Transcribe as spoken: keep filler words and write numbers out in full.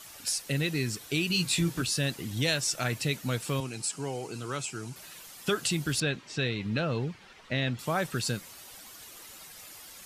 and it is eighty-two percent yes, I take my phone and scroll in the restroom. thirteen percent say no, and five percent